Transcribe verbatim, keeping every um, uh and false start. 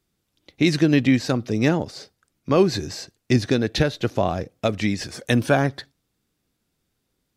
He's going to do something else. Moses is going to testify of Jesus. In fact,